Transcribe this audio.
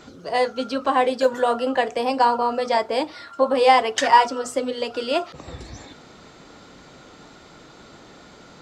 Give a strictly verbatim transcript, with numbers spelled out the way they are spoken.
बिज्जू पहाड़ी जो व्लॉगिंग करते हैं, गांव गांव में जाते हैं, वो भैया रखे आज मुझसे मिलने के लिए।